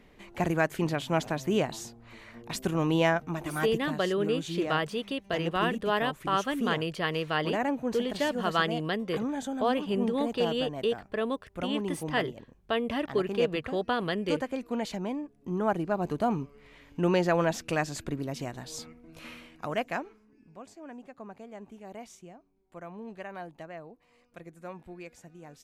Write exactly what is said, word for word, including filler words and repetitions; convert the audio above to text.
que ha arribat fins als nostres dies. Astronomia, matemàtiques, सेना बलों ने शिवाजी के परिवार द्वारा पावन माने जाने वाले तुलजा भवानी मंदिर और हिंदुओं के लिए एक प्रमुख तीर्थ स्थल पंढरपुर के विठोबा मंदिर. Tot aquell coneixement no arribava a tothom, només a unes classes privilegiades. Eureka vol ser una mica com aquella antiga Grècia, però amb un gran altaveu, perquè tothom pugui accedir als